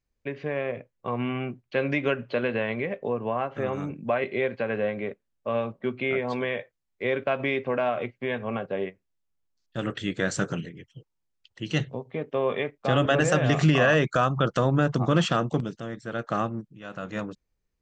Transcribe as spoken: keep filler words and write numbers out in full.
दिल्ली से हम चंडीगढ़ चले जाएंगे और वहां से हाँ हम हाँ। बाय एयर चले जाएंगे, अ, क्योंकि अच्छा, हमें एयर का भी थोड़ा एक्सपीरियंस होना चाहिए। चलो ठीक है, ऐसा कर लेंगे फिर। ठीक है। ओके, तो एक चलो, काम मैंने करे। सब लिख लिया है। आ, एक काम करता हूँ, मैं तुमको ना शाम को मिलता हूँ, एक जरा काम याद आ गया मुझे।